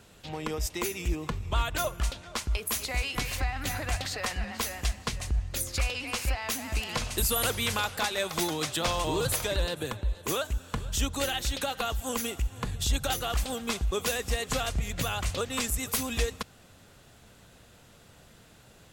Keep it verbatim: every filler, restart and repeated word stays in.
On your stereo. Bado. It's J Fem production. It's J Fem beat. This wanna be my Kalevo Joe. What's Kalebe? What? Shukura shikaka fumi. Shikaka fumi. Oveje drop it back. Only is it too late?